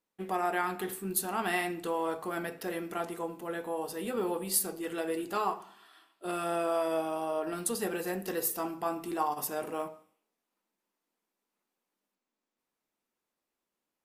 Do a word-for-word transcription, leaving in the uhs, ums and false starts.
imparare anche il funzionamento e come mettere in pratica un po' le cose. Io avevo visto, a dire la verità, eh, non so se è presente le stampanti laser.